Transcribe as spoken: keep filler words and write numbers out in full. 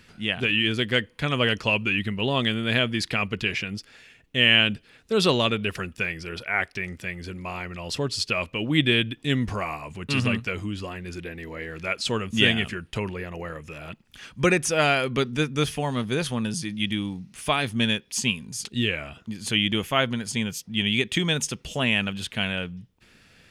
Yeah. That you, is like a kind of like a club that you can belong in. And then they have these competitions. And there's a lot of different things. There's acting things and mime and all sorts of stuff. But we did improv, which mm-hmm. is like the whose line is it anyway, or that sort of thing, yeah. if you're totally unaware of that. But it's uh, but th- this form of this one is you do five minute scenes. Yeah. So you do a five minute scene that's, you know, you get two minutes to plan of just kind of